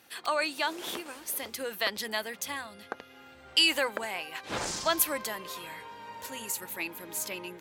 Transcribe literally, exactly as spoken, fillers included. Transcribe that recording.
or a young hero sent to avenge another town. Either way, once we're done here, please refrain from staining